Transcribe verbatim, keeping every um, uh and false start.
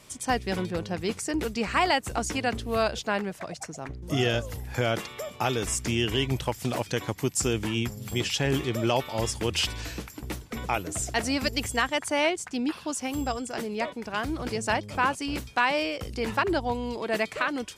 Die Zeit, während wir unterwegs sind. Und die Highlights aus jeder Tour schneiden wir für euch zusammen. Ihr hört alles. Die Regentropfen auf der Kapuze, wie Michelle im Laub ausrutscht. Alles. Also hier wird nichts nacherzählt. Die Mikros hängen bei uns an den Jacken dran. Und ihr seid quasi bei den Wanderungen oder der Kanutour